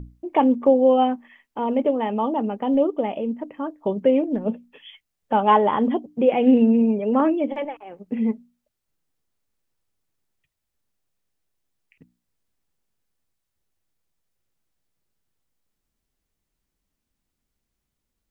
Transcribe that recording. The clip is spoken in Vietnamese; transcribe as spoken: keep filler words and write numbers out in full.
canh cua. Ờ, nói chung là món nào mà có nước là em thích hết, hủ tiếu nữa. Còn anh là anh thích đi ăn những món như thế nào?